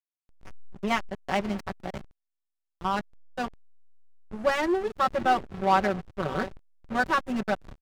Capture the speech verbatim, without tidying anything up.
Yeah, let's dive in and talk about it. Awesome. So when we talk about water birth, we're talking about